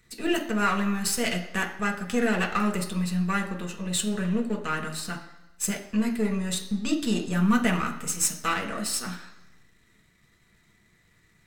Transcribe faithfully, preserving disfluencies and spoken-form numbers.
Yllättävää oli myös se, että vaikka kirjalle altistumisen vaikutus oli suurin lukutaidossa, se näkyi myös digi- ja matemaattisissa taidoissa.